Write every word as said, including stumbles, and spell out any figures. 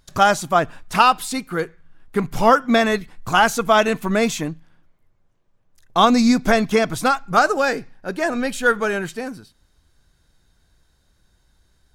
classified, top secret, compartmented, classified information on the UPenn campus. Not, by the way, again, make sure everybody understands this.